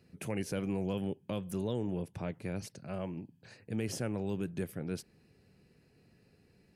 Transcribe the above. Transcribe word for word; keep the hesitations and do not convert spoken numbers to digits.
twenty-seven of the Lone Wolf podcast. Um, it may sound a little bit different this